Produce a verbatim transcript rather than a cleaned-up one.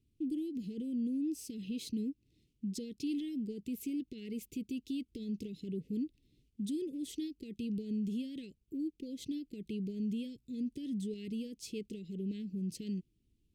ग्रुपहरू नुन सहिष्णु जटिल र गतिशील पारिस्थितिकी तन्त्रहरू हुन् जुन उष्णकटिबन्धीय र उपोष्णकटिबन्धीय अन्तर्ज्वारीय क्षेत्रहरूमा हुन्छन्।